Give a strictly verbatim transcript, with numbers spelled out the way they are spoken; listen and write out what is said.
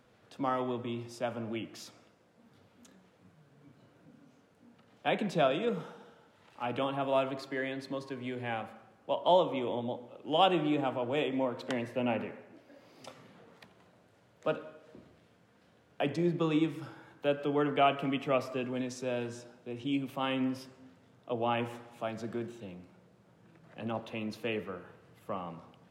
Tomorrow will be seven weeks. I can tell you, I don't have a lot of experience. Most of you have, well, all of you, almost, a lot of you have a way more experience than I do. But I do believe that the Word of God can be trusted when it says that he who finds a wife finds a good thing and obtains favor from